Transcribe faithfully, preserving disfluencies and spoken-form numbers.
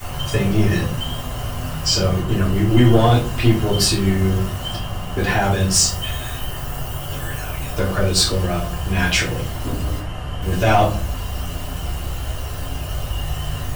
they need it. So, you know, we, we want people to, with habits, learn how to get their credit score up naturally, without